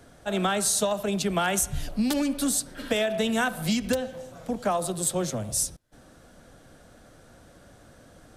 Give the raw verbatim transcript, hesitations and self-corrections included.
Animais sofrem demais, muitos perdem a vida por causa dos rojões.